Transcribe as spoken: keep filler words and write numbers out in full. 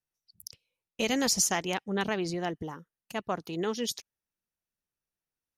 Era necessària una revisió del pla, que aporti nous instruments